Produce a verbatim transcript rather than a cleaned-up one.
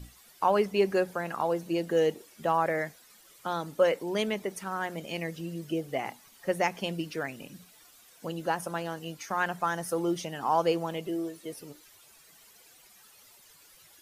always be a good friend, always be a good daughter, um, but limit the time and energy you give that, because that can be draining. When you got somebody on you trying to find a solution and all they want to do is just